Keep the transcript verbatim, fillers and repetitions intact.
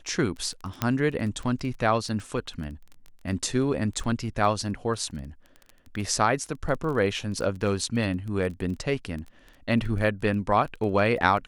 troops a hundred and twenty thousand footmen, and two and twenty thousand horsemen, besides the preparations of those men who had been taken, and who had been brought away out